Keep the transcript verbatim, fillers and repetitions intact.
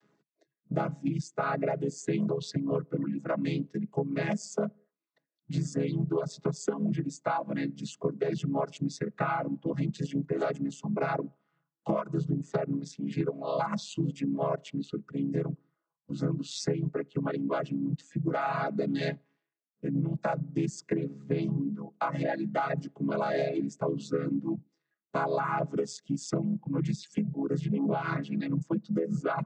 Davi está agradecendo ao Senhor pelo livramento. Ele começa dizendo a situação onde ele estava, né? Diz: cordéis de morte me cercaram, torrentes de impiedade me assombraram, cordas do inferno me cingiram, laços de morte me surpreenderam, usando sempre aqui uma linguagem muito figurada, né? Ele não está descrevendo a realidade como ela é, ele está usando palavras que são, como eu disse, figuras de linguagem, né? Não foi tudo exato